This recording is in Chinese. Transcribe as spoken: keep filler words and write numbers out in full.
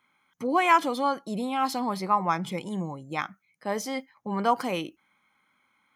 不会要求说一定要生活习惯完全一模一样，可是我们都可以